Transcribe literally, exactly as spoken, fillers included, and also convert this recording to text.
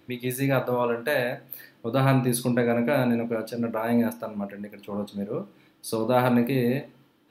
మీకు ఈజీగా అర్థం అవ్వాలంటే ఉదాహరణ తీసుకుంటే కనుక నేను ఒక చిన్న డ్రాయింగ్ వేస్తాను అనమాట అండి. ఇక్కడ చూడవచ్చు మీరు. సో ఉదాహరణకి